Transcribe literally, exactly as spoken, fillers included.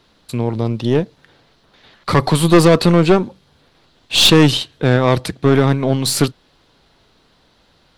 oradan diye. Kakuzu da zaten hocam şey e, artık böyle hani onun sırt